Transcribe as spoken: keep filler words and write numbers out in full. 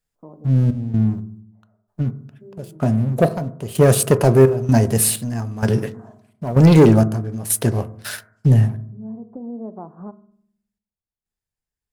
うそうですね。ん。うん。うん。確かに、ご飯って冷やして食べないですしね、あんまり。まあ、おにぎりは食べますけど。ね。言われてみれば、は